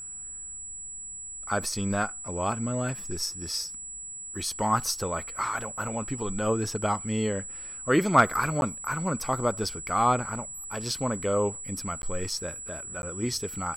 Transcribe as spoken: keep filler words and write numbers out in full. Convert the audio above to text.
I've seen that a lot in my life. This this response to like, oh, I don't I don't want people to know this about me, or or even like I don't want I don't want to talk about this with God. I don't I just want to go into my place that that that at least if not